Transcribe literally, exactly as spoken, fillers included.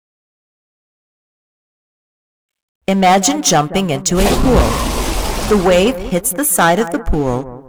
Imagine jumping into a pool. The wave hits the side of the pool